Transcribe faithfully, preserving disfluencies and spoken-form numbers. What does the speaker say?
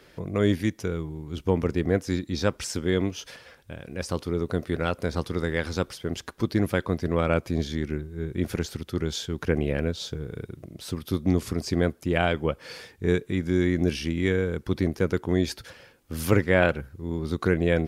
Não evita os bombardeamentos e, e já percebemos, nesta altura do campeonato, nesta altura da guerra, já percebemos que Putin vai continuar a atingir uh, infraestruturas ucranianas, uh, sobretudo no fornecimento de água uh, e de energia. Putin tenta com isto vergar os ucranianos